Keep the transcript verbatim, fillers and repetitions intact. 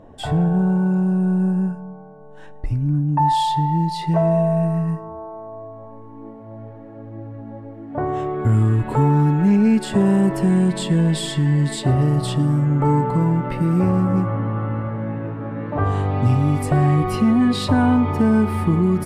这冰冷的世界，如果你觉得这世界真不公平，你在天上的父